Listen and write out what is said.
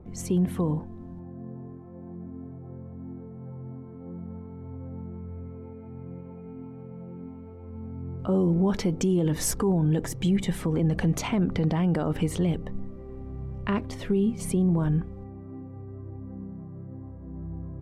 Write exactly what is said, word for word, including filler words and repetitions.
Scene four. Oh, what a deal of scorn looks beautiful in the contempt and anger of his lip. Act three, Scene one.